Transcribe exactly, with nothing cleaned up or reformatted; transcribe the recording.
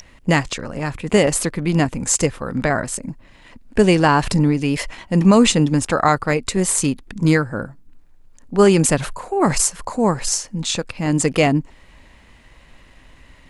Naturally, after this, there could be nothing stiff or embarrassing. Billy laughed in relief and motioned Mister Arkwright to a seat near her. William said, "Of course, of course," and shook hands again.